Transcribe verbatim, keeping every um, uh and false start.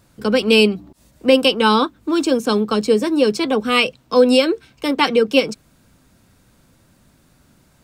có bệnh nền. Bên cạnh đó, môi trường sống có chứa rất nhiều chất độc hại, ô nhiễm, càng tạo điều kiện